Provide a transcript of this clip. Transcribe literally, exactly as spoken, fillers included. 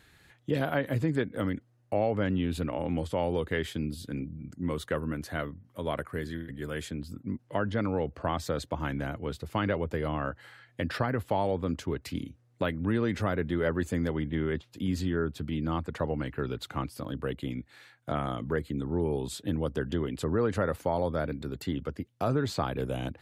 Yeah, I, I think that, I mean, all venues and almost all locations and most governments have a lot of crazy regulations. Our general process behind that was to find out what they are and try to follow them to a T. Like really try to do everything that we do. It's easier to be not the troublemaker that's constantly breaking uh, breaking the rules in what they're doing. So really try to follow that into the T. But the other side of that